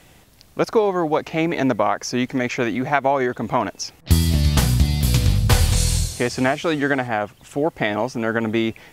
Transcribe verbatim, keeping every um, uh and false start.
Let's go over what came in the box so you can make sure that you have all your components. Okay, so naturally you're going to have four panels, and they're going to be